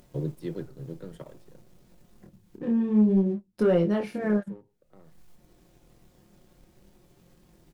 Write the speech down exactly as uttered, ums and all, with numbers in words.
投的机会可能就更少一些。嗯，对，但是